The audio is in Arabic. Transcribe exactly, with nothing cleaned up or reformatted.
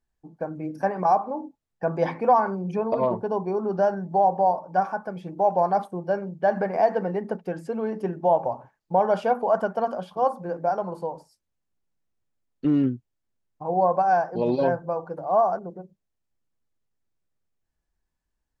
كان بيتخانق مع ابنه، كان بيحكي له عن جون ويك اه. وكده، وبيقول له ده البعبع ده، حتى مش البعبع نفسه، ده ده البني ادم اللي انت بترسله يقتل البعبع. مره شافه قتل ثلاث اشخاص ب- بقلم رصاص. امم. هو بقى ابنه والله. خاف بقى وكده، اه قال له كده.